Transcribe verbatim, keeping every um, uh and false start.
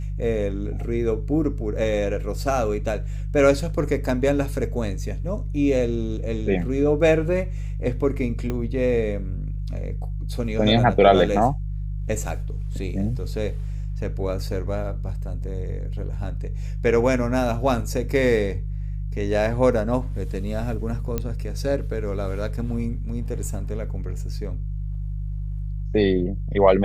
el ruido púrpura, eh, rosado y tal, pero eso es porque cambian las frecuencias, ¿no? Y el, el sí. ruido verde es porque incluye eh, sonidos, sonidos naturales, ¿no? Exacto, sí, sí. Entonces se puede hacer ba- bastante relajante. Pero bueno, nada, Juan, sé que, que ya es hora, ¿no? Que tenías algunas cosas que hacer, pero la verdad que es muy, muy interesante la conversación. Sí, igualmente.